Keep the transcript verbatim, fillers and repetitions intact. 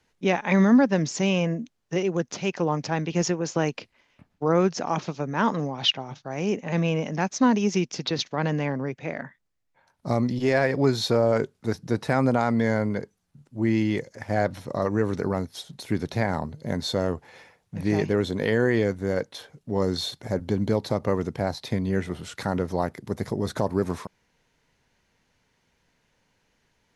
Yeah, I remember them saying that it would take a long time because it was like roads off of a mountain washed off, right? I mean, and that's not easy to just run in there and repair. Um, yeah, it was uh, the the town that I'm in. We have a river that runs through the town, and so the Okay. there was an area that was had been built up over the past ten years, which was kind of like what they, call- was called riverfront.